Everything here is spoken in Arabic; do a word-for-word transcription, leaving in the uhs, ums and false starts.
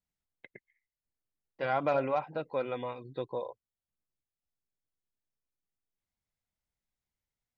تلعبها لوحدك ولا مع أصدقائك؟